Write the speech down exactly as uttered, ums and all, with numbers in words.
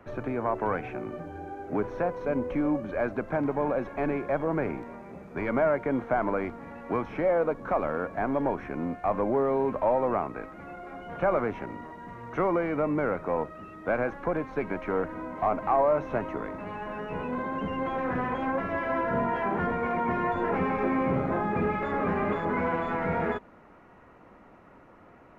City of operation. With sets and tubes as dependable as any ever made, the American family will share the color and the motion of the world all around it. Television, truly the miracle that has put its signature on our century.